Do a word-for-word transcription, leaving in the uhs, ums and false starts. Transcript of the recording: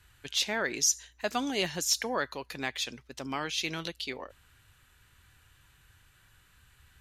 but cherries have only a historical connection with the maraschino liqueur.